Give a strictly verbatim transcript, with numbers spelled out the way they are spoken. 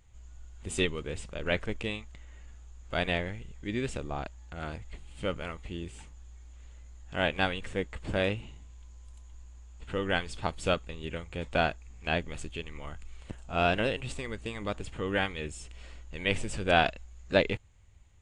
disable this by right clicking, binary. We do this a lot, uh, fill up N O Ps. Alright, now when you click play, the program just pops up and you don't get that nag message anymore. Uh, another interesting thing about this program is it makes it so that, like, if